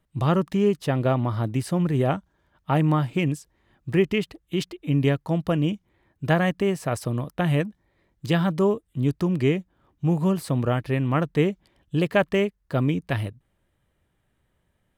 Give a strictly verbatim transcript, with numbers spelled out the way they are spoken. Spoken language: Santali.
ᱵᱷᱟᱨᱚᱛᱤᱭᱚ ᱪᱟᱸᱜᱟ ᱢᱟᱦᱟᱫᱤᱥᱚᱢ ᱨᱮᱭᱟᱜ ᱟᱭᱢᱟ ᱦᱤᱸᱥ ᱵᱨᱤᱴᱤᱥ ᱤᱥᱴ ᱤᱱᱰᱤᱭᱟ ᱠᱳᱢᱯᱟᱱᱤ ᱫᱟᱨᱟᱭᱛᱮ ᱥᱟᱥᱚᱱᱚᱜ ᱛᱟᱦᱮᱸᱫ, ᱡᱟᱦᱟᱸ ᱫᱚ ᱧᱩᱛᱩᱢ ᱜᱮ ᱢᱩᱜᱷᱚᱞ ᱥᱚᱢᱨᱟᱴ ᱨᱮᱱ ᱢᱟᱬᱛᱮ ᱞᱮᱠᱟᱛᱮᱭ ᱠᱟᱹᱢᱤᱭ ᱛᱟᱦᱮᱸᱫ ᱾